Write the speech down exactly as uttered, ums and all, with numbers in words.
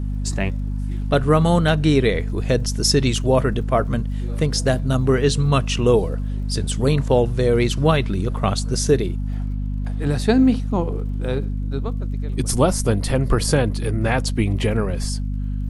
But Ramon Aguirre, who heads the city's water department, thinks that number is much lower, since rainfall varies widely across the city. It's less than ten percent, and that's being generous.